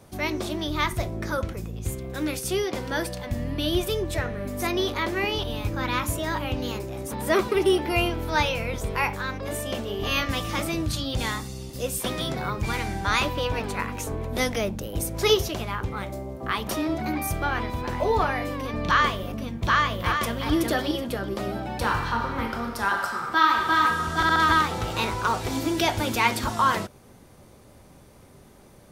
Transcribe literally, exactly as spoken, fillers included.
Friend Jimmy has it co-produced. And there's two of the most amazing drummers, Sonny Emery and Horacio Hernandez. So many great players are on the C D. And my cousin Gina is singing on one of my favorite tracks, The Good Days. Please check it out on iTunes and Spotify. Or you can buy it, you can buy it at w w w dot papa michael dot com. Buy, buy, buy. And I'll even get my dad to auto.